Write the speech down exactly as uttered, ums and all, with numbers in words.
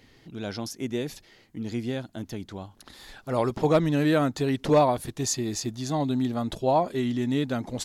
de l'agence E D F, Une rivière, un territoire. Alors le programme Une rivière, un territoire a fêté ses, ses dix ans en deux mille vingt-trois et il est né d'un constat